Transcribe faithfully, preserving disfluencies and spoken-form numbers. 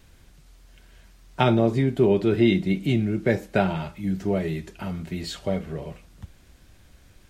Anodd yw dod o hyd i unrhyw beth da i'w ddweud am fis Chwefror.